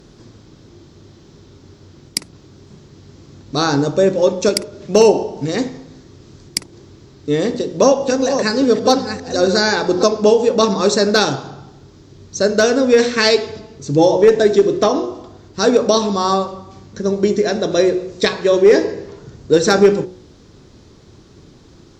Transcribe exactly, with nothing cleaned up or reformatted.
bà nó pe phốt cho bột nhé nhé chạy bốt chắc lại khăn cái việc bật rồi ra một tông bố việc bom ở center center nó việc hay bộ biết tay chịu một tống hãy việc bom mà cái thông tin thì anh tầm bây chạm vô biết rồi sao việc